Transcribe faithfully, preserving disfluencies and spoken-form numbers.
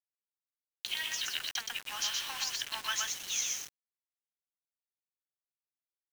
was host overseas.